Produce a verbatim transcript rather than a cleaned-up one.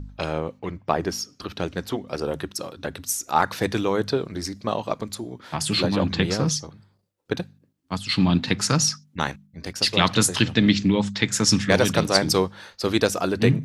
Äh, und beides trifft halt nicht zu. Also da gibt es da gibt's arg fette Leute und die sieht man auch ab und zu. Warst du schon mal in Texas? Mehr. Bitte? Warst du schon mal in Texas? Nein, in Texas. Ich glaube, das trifft nämlich nur auf Texas und Florida. Ja, das kann sein, so, so wie das alle hm. denken.